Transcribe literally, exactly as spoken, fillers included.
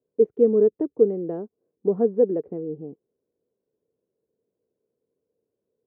اس کے مرتب کنندہ مہذب لکھنوی ہیں۔